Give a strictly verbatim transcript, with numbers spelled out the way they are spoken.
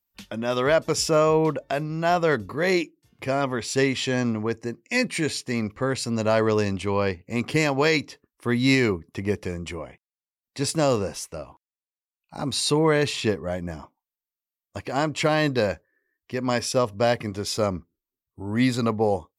Another episode, another great conversation with an interesting person that I really enjoy and can't wait for you to get to enjoy. Just know this, though. I'm sore as shit right now. Like, I'm trying to get myself back into some reasonable